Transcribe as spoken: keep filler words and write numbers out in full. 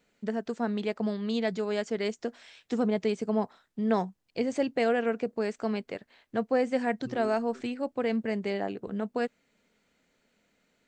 das a tu familia como, mira, yo voy a hacer esto, tu familia te dice como, no, ese es el peor error que puedes cometer. No puedes dejar tu trabajo fijo por emprender algo. No puedes